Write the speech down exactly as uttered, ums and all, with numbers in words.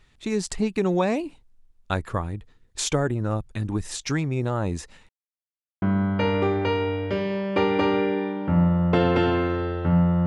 She is taken away?" I cried, starting up and with streaming eyes.